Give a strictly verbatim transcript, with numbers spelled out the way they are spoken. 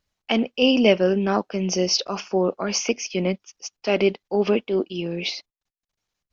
An A-level now consists of four or six units studied over two years.